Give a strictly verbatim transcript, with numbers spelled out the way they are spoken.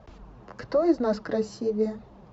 кто из нас красивее